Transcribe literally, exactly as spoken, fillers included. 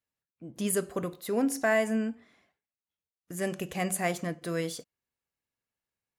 Diese Produktionsweisen sind gekennzeichnet durch